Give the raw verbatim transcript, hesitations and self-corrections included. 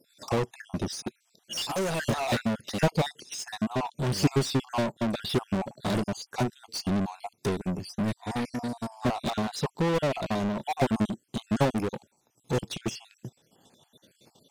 好評です。はいはいはい。平田明さんの数字の場所もあります。観光地にもなっているんですね。はい、あそこは、あの、主に農業を中心に